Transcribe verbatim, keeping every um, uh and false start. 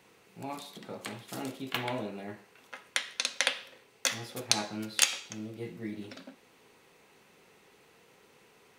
Lost a couple. I was trying to keep them all in there. That's what happens when you get greedy.